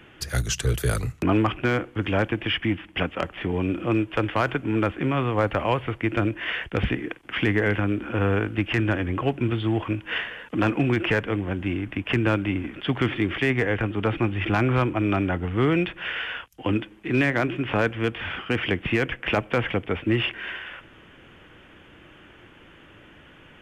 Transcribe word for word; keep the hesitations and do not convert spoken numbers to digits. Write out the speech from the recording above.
hergestellt werden. Man macht eine begleitete Spielplatzaktion und dann weitet man das immer so weiter aus. Das geht dann, dass die Pflegeeltern äh, die Kinder in den Gruppen besuchen und dann umgekehrt irgendwann die, die Kinder, die zukünftigen Pflegeeltern, sodass man sich langsam aneinander gewöhnt. Und in der ganzen Zeit wird reflektiert, klappt das, klappt das nicht.